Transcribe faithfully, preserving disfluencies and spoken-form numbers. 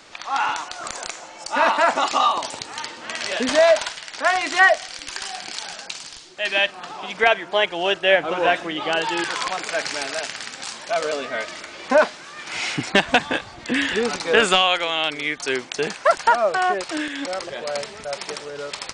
Ah. Oh. Is it? Hey, is it? Hey, man, can you grab your plank of wood there and put it back where you got it, dude? Just one sec, man. That, that really hurt. This is all going on YouTube, too. Oh, shit. Grab the flag. Got to get rid of.